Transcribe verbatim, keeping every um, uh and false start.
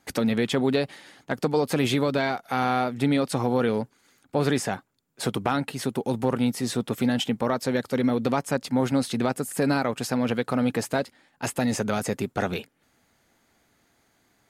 kto nevie, čo bude. Tak to bolo celý život a, a vždy mi oco hovoril, pozri sa, sú tu banky, sú tu odborníci, sú tu finanční poradcovia, ktorí majú dvadsať možností, dvadsať scenárov, čo sa môže v ekonomike stať a stane sa dvadsiaty prvý